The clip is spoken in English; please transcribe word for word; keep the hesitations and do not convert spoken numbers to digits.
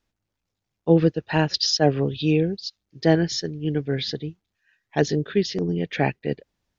Over the past several years, Denison University has increasingly attracted